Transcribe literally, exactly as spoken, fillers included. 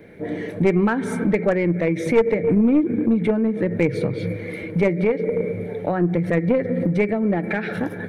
de más de cuarenta y siete mil millones de pesos. Y ayer o antes de ayer llega una caja